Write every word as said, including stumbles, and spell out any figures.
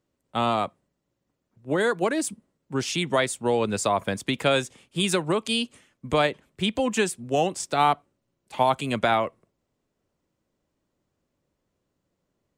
Uh, where what is Rashid Rice's role in this offense? Because he's a rookie, but people just won't stop talking about